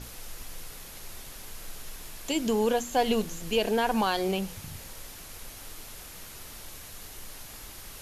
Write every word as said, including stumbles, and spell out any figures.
ты дура салют сбер нормальный